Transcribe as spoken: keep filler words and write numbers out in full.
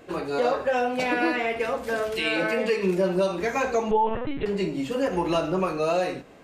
mọi người. Chốt đơn nha, chốt đơn. Chỉ chương trình thường thường các combo chương trình chỉ xuất hiện một lần thôi mọi người.